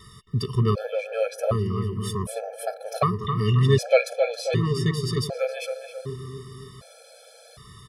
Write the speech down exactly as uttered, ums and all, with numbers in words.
Robert Junior, et cetera. Son fin de contrat. Lui n'est pas le trop annoncé que ce serait son dernier championnat.